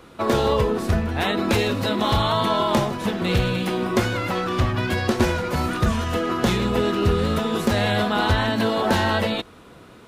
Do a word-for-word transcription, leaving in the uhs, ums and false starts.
And give them all to me. You would lose them, I know how to